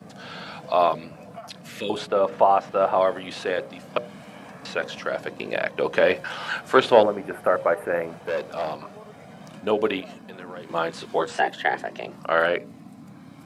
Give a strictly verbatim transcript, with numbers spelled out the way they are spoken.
um, FOSTA, FOSTA, however you say it, the Sex Trafficking Act, okay? First of all, let me just start by saying that um, nobody in their right mind supports sex trafficking, all right?